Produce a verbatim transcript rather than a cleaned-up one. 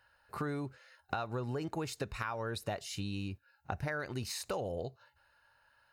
crew uh, relinquished the powers that she apparently stole.